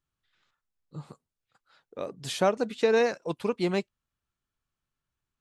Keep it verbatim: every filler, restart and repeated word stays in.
Ya dışarıda bir kere oturup yemek